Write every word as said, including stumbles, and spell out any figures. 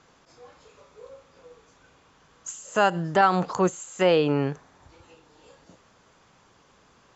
саддам хусейн